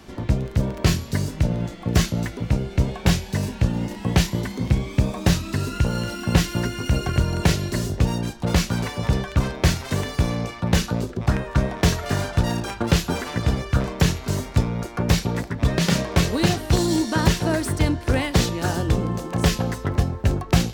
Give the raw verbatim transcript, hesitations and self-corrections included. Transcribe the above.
We're fooled by first impressions.